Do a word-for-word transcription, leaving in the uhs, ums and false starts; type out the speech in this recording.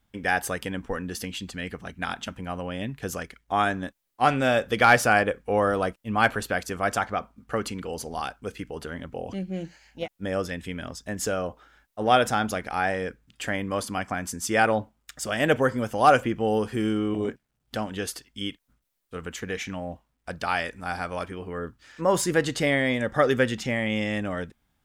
think that's like an important distinction to make of like not jumping all the way in. Cause like on, on the, the guy side, or like in my perspective, I talk about protein goals a lot with people during a bowl, mm-hmm. yeah. males and females. And so a lot of times, like I train most of my clients in Seattle. So I end up working with a lot of people who don't just eat sort of a traditional a diet. And I have a lot of people who are mostly vegetarian or partly vegetarian, or